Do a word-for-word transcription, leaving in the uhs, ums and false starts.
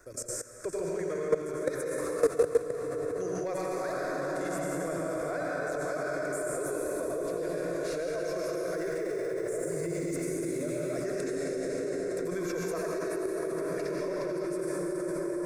Тобто ми на ну, у вас немає якісь реальні справи, якісь заложення, ще там щось, а які є, а які? Вони вже взагалі